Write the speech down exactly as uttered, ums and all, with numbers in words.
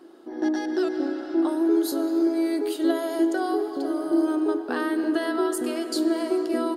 Omzum yükle doldu ama bende vazgeçmek yok.